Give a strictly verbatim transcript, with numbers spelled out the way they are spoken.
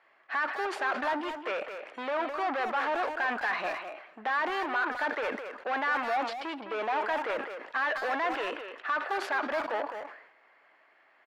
ᱦᱟᱹᱠᱩ ᱥᱟᱵ ᱞᱟᱹᱜᱤᱫ ᱛᱮ ᱞᱟᱹᱣᱠᱟᱹ ᱵᱮᱵᱚᱦᱟᱨᱚᱜ ᱠᱟᱱ ᱛᱟᱦᱮᱸ, ᱫᱟᱨᱮ ᱢᱟᱜ ᱠᱟᱛᱮᱫ ᱚᱱᱟ ᱢᱚᱸᱡᱽ ᱴᱷᱤᱠ ᱵᱮᱱᱟᱣ ᱠᱟᱛᱮᱫ ᱟᱨ ᱚᱱᱟᱜᱮ ᱦᱟᱹᱠᱩ ᱥᱟᱵ ᱨᱮᱠᱚ